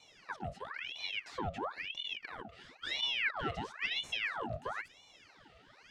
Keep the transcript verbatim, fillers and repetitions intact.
I just